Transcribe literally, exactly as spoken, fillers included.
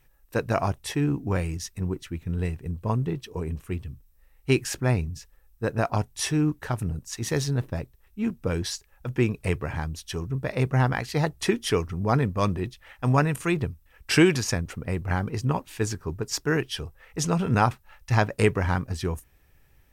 that there are two ways in which we can live, in bondage or in freedom. He explains that there are two covenants. He says, in effect, you boast of being Abraham's children, but Abraham actually had two children, one in bondage and one in freedom. True descent from Abraham is not physical but spiritual. It's not enough to have Abraham as your